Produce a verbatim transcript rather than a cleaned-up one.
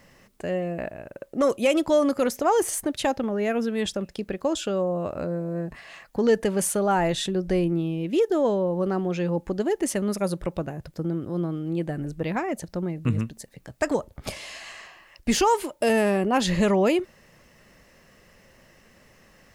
Е, ну, я ніколи не користувалася снапчатом, але я розумію, що там такий прикол, що е, коли ти висилаєш людині відео, вона може його подивитися, воно зразу пропадає. Тобто воно ніде не зберігається, в тому якби є uh-huh. специфіка. Так от, пішов е, наш герой,